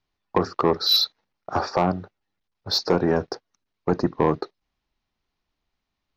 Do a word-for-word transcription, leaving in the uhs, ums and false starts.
Wrth gwrs, a phan ystyried wedi bod.